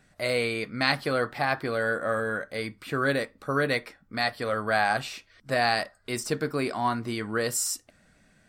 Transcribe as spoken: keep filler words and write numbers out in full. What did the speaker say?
a macular papular or a pruritic, pruritic macular rash that is typically on the wrists